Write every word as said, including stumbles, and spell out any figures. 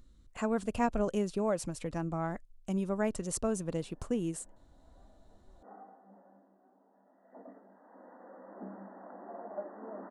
However, the capital is yours, Mister Dunbar, and you've a right to dispose of it as you please.